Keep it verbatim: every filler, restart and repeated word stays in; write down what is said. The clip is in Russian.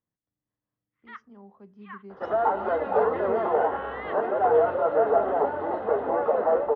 Песня «Уходи, дверь».